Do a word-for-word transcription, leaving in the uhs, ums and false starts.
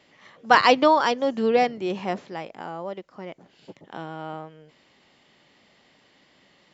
But I know I know durian they have like uh what do you call that um